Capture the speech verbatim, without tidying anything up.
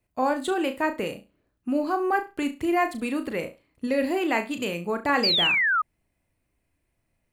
ᱚᱨᱡᱚ ᱞᱮᱠᱟᱛᱮ ᱢᱩᱦᱚᱢᱢᱚᱫᱽ ᱯᱨᱤᱛᱷᱤᱨᱟᱡᱽ ᱵᱤᱨᱩᱫᱽ ᱨᱮ ᱞᱟᱹᱲᱦᱟᱹᱭ ᱞᱟᱹᱜᱤᱫ ᱮ ᱜᱚᱴᱟ ᱞᱮᱫᱟ ᱾